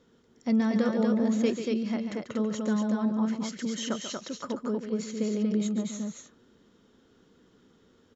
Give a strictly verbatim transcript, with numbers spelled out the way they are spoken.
Another owner said he had to close down one of his two shops to cope with his failing business.